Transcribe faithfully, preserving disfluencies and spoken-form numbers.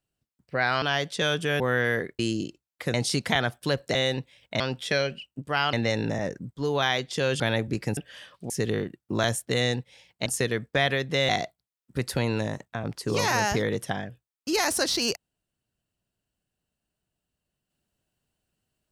brown-eyed children were the, and she kind of flipped in and children brown, and then the blue-eyed children are going to be considered less than and considered better than between the um, two yeah. over a period of time. Yeah, so she